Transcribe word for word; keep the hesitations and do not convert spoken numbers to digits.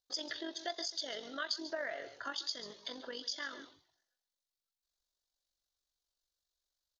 include Featherstone, Martinborough, Carterton and Greytown.